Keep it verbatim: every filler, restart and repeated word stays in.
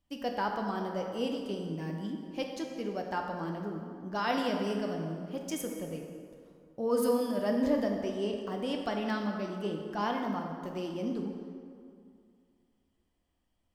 ಜಾಗತಿಕ ತಾಪಮಾನದ ಏರಿಕೆಯಿಂದಾಗಿ ಹೆಚ್ಚುತ್ತಿರುವ ತಾಪಮಾನವು ಗಾಳಿಯ ವೇಗವನ್ನು ಹೆಚ್ಚಿಸುತ್ತದೆ. ಓಝೋನ್ ರಂಧ್ರದಂತೆಯೇ ಅದೇ ಪರಿಣಾಮಗಳಿಗೆ ಕಾರಣವಾಗುತ್ತದೆ ಎಂದು